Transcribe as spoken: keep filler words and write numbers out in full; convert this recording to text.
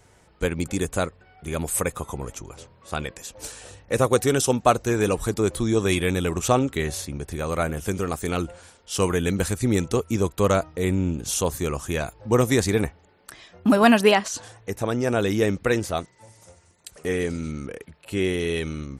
permitir estar, digamos, frescos como lechugas, sanetes. Estas cuestiones son parte del objeto de estudio de Irene Lebrusan, que es investigadora en el Centro Nacional sobre el Envejecimiento y doctora en Sociología. Buenos días, Irene. Muy buenos días. Esta mañana leía en prensa eh, que